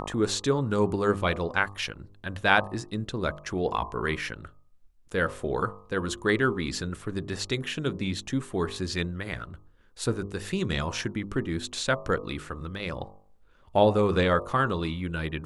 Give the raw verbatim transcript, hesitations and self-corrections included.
to a still nobler vital action, and that is intellectual operation. Therefore, there was greater reason for the distinction of these two forces in man, so that the female should be produced separately from the male, although they are carnally united